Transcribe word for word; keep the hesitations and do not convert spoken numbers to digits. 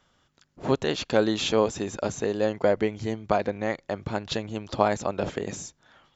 footage clearly shows his assailant grabbing him by the neck and punching him twice on the face